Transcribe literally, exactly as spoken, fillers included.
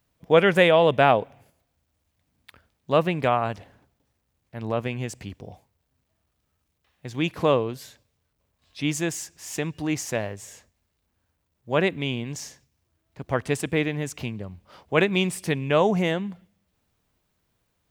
What are they all about? Loving God and loving his people. As we close, Jesus simply says what it means to participate in his kingdom, what it means to know him